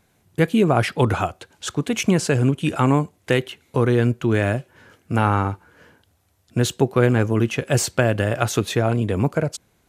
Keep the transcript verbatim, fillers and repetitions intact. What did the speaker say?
Jaký je váš odhad? Skutečně se hnutí ANO teď orientuje na nespokojené voliče S P D a sociální demokracie?